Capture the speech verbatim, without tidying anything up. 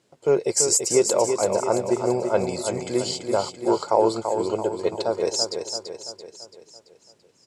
Existiert auch eine Anbindung an die südlich nach Burghausen führende Penta West.